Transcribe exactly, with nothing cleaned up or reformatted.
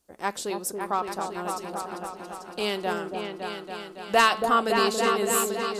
Actually, it was a crop top, not a tank top. And, um, and, and, and that combination is